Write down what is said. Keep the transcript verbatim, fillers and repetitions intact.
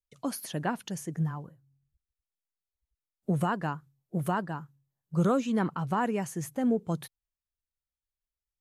ostrzegawcze sygnały. Uwaga, uwaga, grozi nam awaria systemu pod